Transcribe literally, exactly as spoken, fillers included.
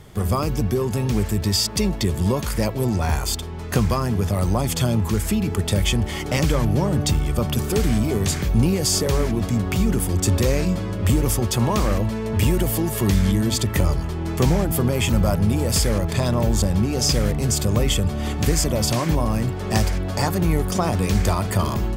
Provide the building with a distinctive look that will last. Combined with our lifetime graffiti protection and our warranty of up to thirty years, Kyocera will be beautiful today, beautiful tomorrow, beautiful for years to come. For more information about Kyocera panels and Kyocera installation, visit us online at avenir cladding dot com.